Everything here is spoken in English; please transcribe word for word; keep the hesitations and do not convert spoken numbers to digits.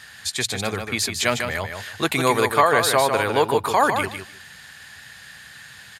It's just, just another, another piece, piece of junk, junk mail. mail. Looking, Looking over the card, I saw that a local car dealer